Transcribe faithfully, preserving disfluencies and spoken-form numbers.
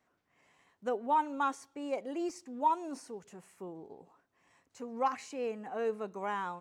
that one must be at least one sort of fool to rush in over ground